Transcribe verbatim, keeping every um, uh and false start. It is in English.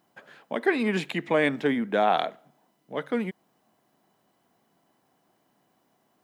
Why couldn't you just keep playing until you died? Why couldn't you?